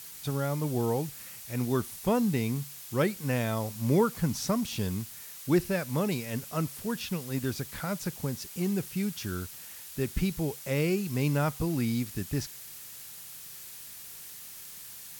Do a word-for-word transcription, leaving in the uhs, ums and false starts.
around the world, and we're funding right now more consumption with that money. And unfortunately, there's a consequence in the future that people, A, may not believe that this